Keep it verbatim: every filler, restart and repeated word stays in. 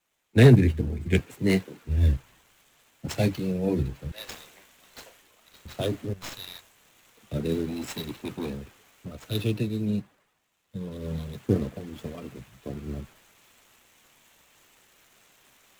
悩んでる人もいるんですね。ね、最近多いですよね。細菌性アレルギー性皮膚炎、まあ、最終的に、うん、今日のコンディションが悪くなると思います。